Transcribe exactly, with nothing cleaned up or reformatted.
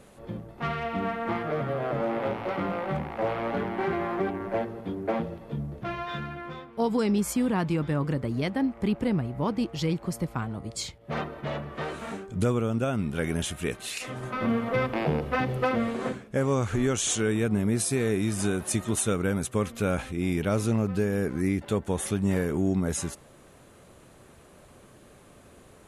Ovu emisiju Radio Beograda jedan priprema i vodi Željko Stefanović. Dobar vam dan, dragi naši prijatelji. Evo još jedna emisija iz ciklusa Vreme sporta i razonode, i to poslednje u mesec